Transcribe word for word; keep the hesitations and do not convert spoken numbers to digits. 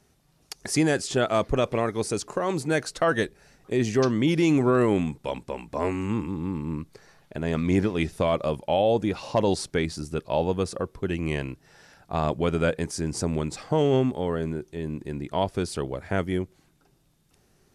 C NET's uh, put up an article that says Chrome's next target is your meeting room. Bum, bum, bum. And I immediately thought of all the huddle spaces that all of us are putting in, uh, whether that it's in someone's home or in the, in, in the office or what have you.